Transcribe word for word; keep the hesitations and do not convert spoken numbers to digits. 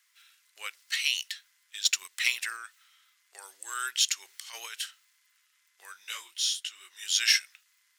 what paint is to a painter, or words to a poet, or notes to a musician.